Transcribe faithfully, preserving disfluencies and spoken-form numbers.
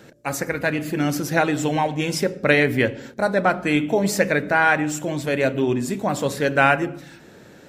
A Secretaria de Finanças realizou uma audiência prévia para debater com os secretários, com os vereadores e com a sociedade